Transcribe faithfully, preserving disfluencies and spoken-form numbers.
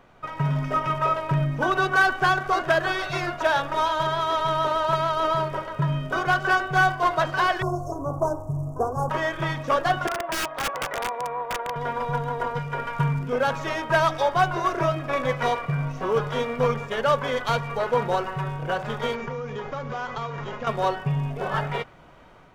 حدود سر تو در این جمال تو رسنده با مسئله مفت دانا بری چادر تو رخشیده آمد و رنده نکاب شد این ملک سرابی از باب و مال رسید این گولیتان و اوج کمال